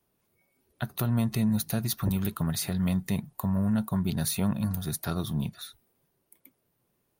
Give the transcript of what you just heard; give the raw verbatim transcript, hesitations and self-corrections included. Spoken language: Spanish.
Actualmente no está disponible comercialmente como una combinación en los Estados Unidos.